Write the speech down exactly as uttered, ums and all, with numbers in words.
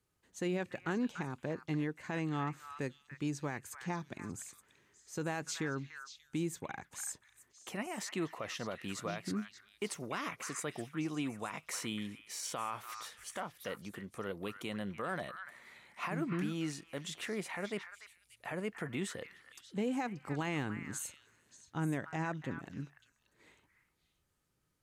So you have to uncap it, and you're cutting off the beeswax cappings. So that's your beeswax. Can I ask you a question about beeswax? Mm-hmm. It's wax. It's like really waxy, soft stuff that you can put a wick in and burn it. How do mm-hmm. bees, I'm just curious, how do they how do they produce it? They have glands on their abdomen.